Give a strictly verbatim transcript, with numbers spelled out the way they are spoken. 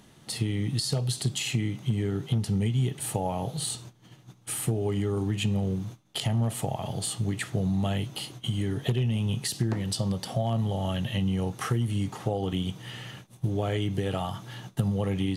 to substitute your intermediate files for your original camera files, which will make your editing experience on the timeline and your preview quality way better than what it is